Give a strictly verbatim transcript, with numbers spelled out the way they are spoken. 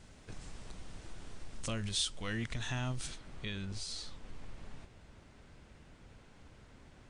The largest square you can have is